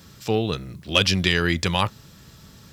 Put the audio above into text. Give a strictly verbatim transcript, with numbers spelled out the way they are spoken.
full and legendary democracy